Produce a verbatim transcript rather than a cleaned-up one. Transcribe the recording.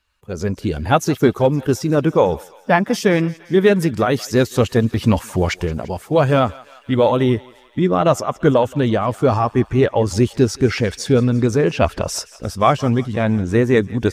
präsentieren. Herzlich willkommen, Christina Dückauf. Dankeschön. Wir werden Sie gleich selbstverständlich noch vorstellen. Aber vorher, lieber Olli, wie war das abgelaufene Jahr für H P P aus Sicht des geschäftsführenden Gesellschafters? Das war schon wirklich ein sehr, sehr gutes